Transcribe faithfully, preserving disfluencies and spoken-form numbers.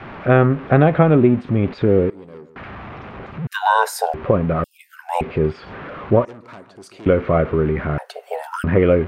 Um, and that kind of leads me to, you know, the last point that I make is what impact does Halo five really had, you know, on Halo